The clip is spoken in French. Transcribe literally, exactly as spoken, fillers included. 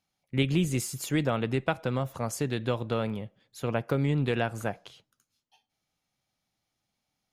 L'église est située dans le département français de Dordogne, sur la commune de Larzac.